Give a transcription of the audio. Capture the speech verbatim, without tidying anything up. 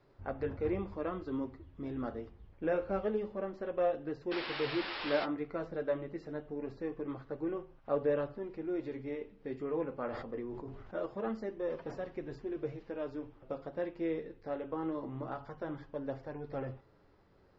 عبدالکریم خرم زموږ میلمه دی. له ښاغلي خرم سره به د سولې په بهیر له امریکا سره د امنیتي سند په وروستیو پرمختګونو او د راتلونکي لویې جرګې د جوړولو په اړه خبرې وکړو. خرم صاحب په سر کې د سولې بهیر ته راځو. په قطر کې طالبانو موقتا خپل دفتر وتړی.